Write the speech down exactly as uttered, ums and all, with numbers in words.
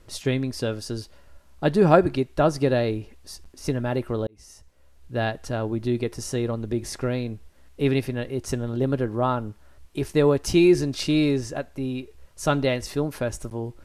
streaming services. I do hope it get, does get a cinematic release, that uh, we do get to see it on the big screen, even if in a, it's in a limited run. If there were tears and cheers at the Sundance Film Festival,